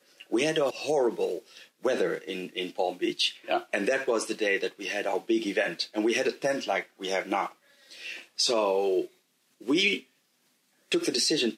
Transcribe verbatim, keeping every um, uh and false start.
We had a horrible weather in, in Palm Beach. Yeah. And that was the day that we had our big event. And we had a tent like we have now. So we took the decision